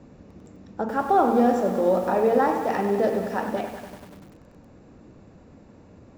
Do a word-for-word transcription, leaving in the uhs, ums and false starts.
A couple of years ago I realised that I needed to cut back.